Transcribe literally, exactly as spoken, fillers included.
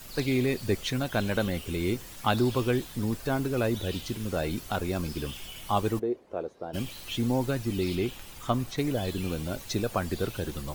കർണാടകയിലെ ദക്ഷിണ കന്നഡ മേഖലയെ അലൂപകൾ നൂറ്റാണ്ടുകളായി ഭരിച്ചിരുന്നതായി അറിയാമെങ്കിലും അവരുടെ തലസ്ഥാനം ഷിമോഗ ജില്ലയിലെ ഹംഛയിലായിരുന്നുവെന്ന് ചില പണ്ഡിതർ കരുതുന്നു.